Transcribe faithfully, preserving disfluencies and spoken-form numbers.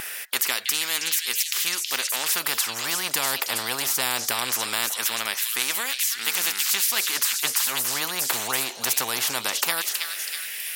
It's got demons, it's cute, but it also gets really dark and really sad. Dawn's Lament is one of my favorites because it's just like, it's it's a really great distillation of that character.